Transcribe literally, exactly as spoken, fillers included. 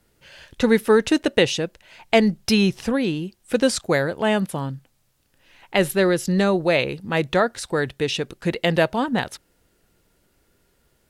to refer to the bishop, and D three for the square it lands on. As there is no way my dark-squared bishop could end up on that square.